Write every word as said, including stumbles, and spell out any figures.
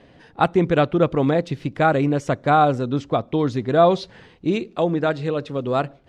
A temperatura promete ficar aí nessa casa dos quatorze graus e a umidade relativa do ar